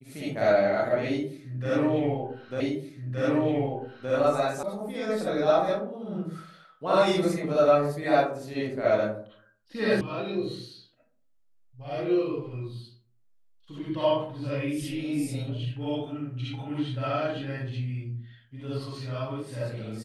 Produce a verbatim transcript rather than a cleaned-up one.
Enfim, cara, eu acabei dando, dando, dando as áreas mais confiante, tá ligado? Até um, um alívio, assim, pra dar uma respirada desse jeito, cara. Sim, vários, vários subtópicos aí Sim, de, sim. de, de comunidade, né, de vida social, Sim, etcétera.